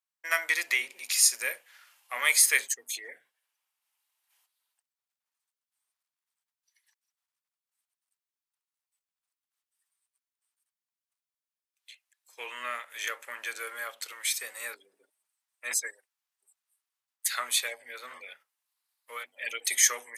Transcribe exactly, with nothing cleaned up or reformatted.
biri değil ikisi de. Ama ikisi de çok iyi. Koluna Japonca dövme yaptırmış diye ne yazıyordu? Neyse tam şey yapmıyordum da. O erotik şovmuş